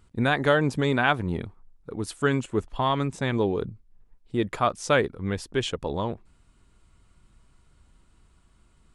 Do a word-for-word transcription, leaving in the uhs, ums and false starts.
In that garden's main avenue, that was fringed with palm and sandalwood, he had caught sight of Miss Bishop alone.